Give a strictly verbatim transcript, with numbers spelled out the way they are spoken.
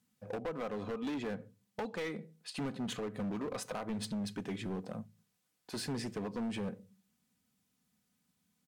oba dva rozhodli, že OK, s tímhletím člověkem budu a strávím s ním zbytek života. Co si myslíte o tom, že